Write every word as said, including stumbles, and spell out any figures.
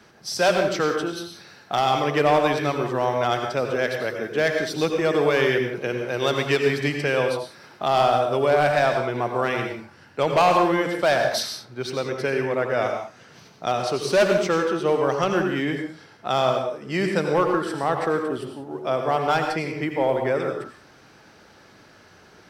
Seven churches. Uh, I'm going to get all these numbers wrong now. I can tell Jack's back there. Jack, just look the other way and, and, and let me give these details uh, the way I have them in my brain. Don't bother me with facts. Just let me tell you what I got. Uh, so seven churches, over one hundred youth. Uh, youth and workers from our church was uh, around nineteen people altogether.